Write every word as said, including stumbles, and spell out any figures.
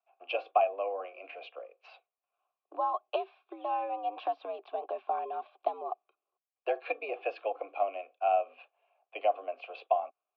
just by lowering interest rates. Well, if lowering interest rates won't go far enough, then what? There could be a fiscal component of the government's response.